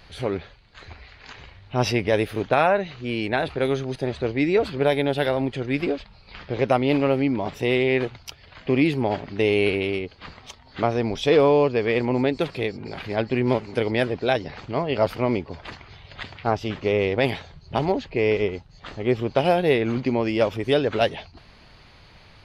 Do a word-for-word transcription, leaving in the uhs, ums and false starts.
sol. Así que a disfrutar y nada, espero que os gusten estos vídeos. Es verdad que no he sacado muchos vídeos, pero que también no es lo mismo hacer turismo de más de museos, de ver monumentos, que al final turismo entre comillas de playa, ¿no? Y gastronómico. Así que venga, vamos, que hay que disfrutar el último día oficial de playa.